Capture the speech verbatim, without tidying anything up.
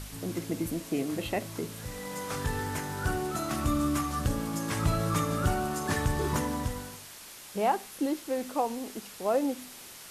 und dich mit diesen Themen beschäftigst. Herzlich willkommen, ich freue mich